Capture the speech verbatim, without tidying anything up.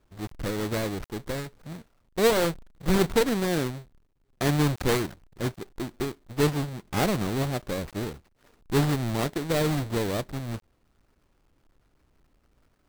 just play the guy to sit there? Or do you put him in and then trade him? Like, it, it, does his, I don't know, we'll have to ask you. Does his market value go up when you...